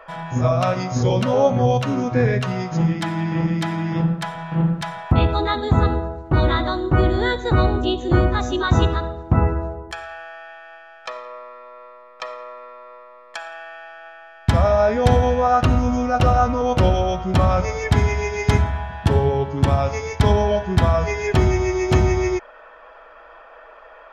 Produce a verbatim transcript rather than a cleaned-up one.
最初の目的地。ベトナム産ドラゴンフルーツ本日孵化しました。太陽はクラタの特売日、特売特売日。